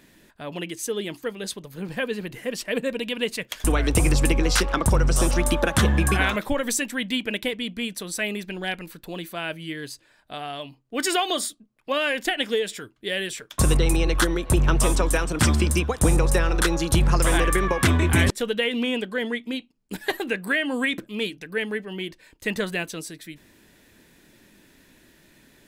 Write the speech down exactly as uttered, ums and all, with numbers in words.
I uh, want to get silly and frivolous with the. Do I even think of this ridiculous shit? I'm a quarter of a century deep, but I can't be beat. I'm a quarter of a century deep, and it can't be beat. So saying he's been rapping for twenty-five years, um, which is almost. Well, technically, it's true. Yeah, it is true. To the day me and the Grim reap me, I'm ten toes down, so I'm six feet deep. Windows down on the Benzie Jeep, hollering at a bimbo. Beep, beep, beep. Right, till the day me and the Grim reap meet. the Grim Reap meet. The Grim Reaper meet. Ten toes down, till I'm six feet.